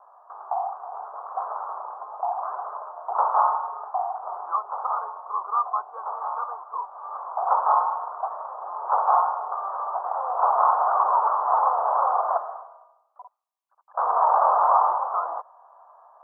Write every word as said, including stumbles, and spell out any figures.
Lanciare il programma di annientamento.